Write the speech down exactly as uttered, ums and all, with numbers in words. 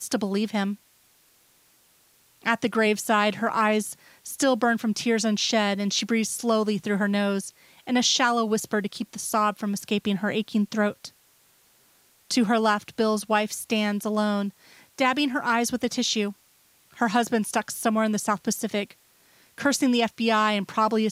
wants to believe him. At the graveside, her eyes still burned from tears unshed, and she breathed slowly through her nose in a shallow whisper to keep the sob from escaping her aching throat. To her left, Bill's wife stands alone, dabbing her eyes with a tissue. Her husband stuck somewhere in the South Pacific, cursing the F B I and probably